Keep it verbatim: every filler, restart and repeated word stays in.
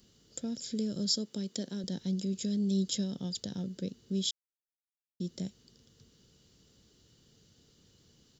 Professor Liew also pointed out the unusual nature of the outbreak, which he detected